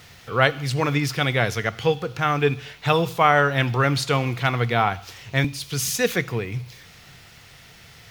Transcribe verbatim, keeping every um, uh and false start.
right? He's one of these kind of guys, like a pulpit-pounding, hellfire and brimstone kind of a guy. And specifically,